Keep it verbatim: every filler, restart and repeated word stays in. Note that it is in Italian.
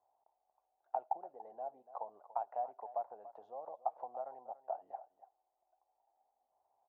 Alcune delle navi con a carico parte del tesoro affondarono in battaglia.